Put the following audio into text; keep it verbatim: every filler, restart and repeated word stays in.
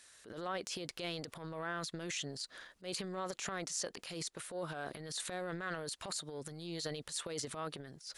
but the light he had gained upon Morin's motions made him rather try to set the case before her in as fair a manner as possible than use any persuasive arguments.